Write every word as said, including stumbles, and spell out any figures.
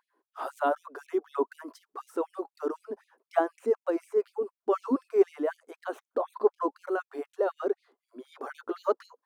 हजारो गरीब लोकांची फसवणूक करून त्यांचे पैसे घेऊन पळून गेलेल्या एका स्टॉक ब्रोकरला भेटल्यावर मी भडकलो होतो.